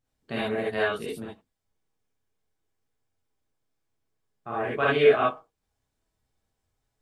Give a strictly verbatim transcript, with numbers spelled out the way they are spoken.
Time मेरे ख्याल से इसमें। हाँ एक बार ये आप